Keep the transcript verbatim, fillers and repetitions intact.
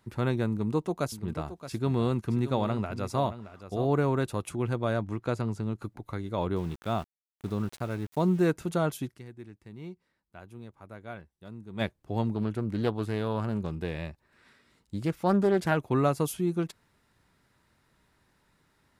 변액연금도 똑같습니다. 똑같습니다. 지금은 금리가 워낙 낮아서 오래오래 저축을 해봐야 물가 상승을 극복하기가 어려우니까 그 돈을 차라리 펀드에 투자할 수 있게 해드릴 테니 나중에 받아갈 연금액, 보험금을 좀 늘려보세요 하는 건데, 이게 펀드를 잘 골라서 수익을